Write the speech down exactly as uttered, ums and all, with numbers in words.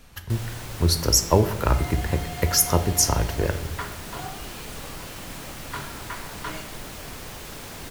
Muss das Aufgabegepäck extra bezahlt werden?